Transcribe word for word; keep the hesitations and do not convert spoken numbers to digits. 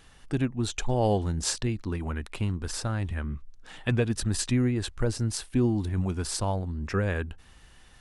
that it was tall and stately when it came beside him, and that its mysterious presence filled him with a solemn dread.